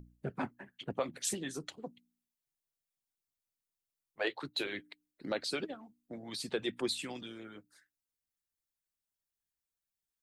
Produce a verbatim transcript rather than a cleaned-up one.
T'as pas, t'as pas maxé les autres. Bah écoute, euh, max-les, hein. Ou si t'as des potions de.